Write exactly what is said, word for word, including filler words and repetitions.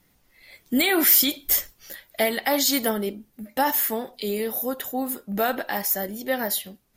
Néophyte, elle agit dans les bas-fonds et retrouve Bob à sa libération.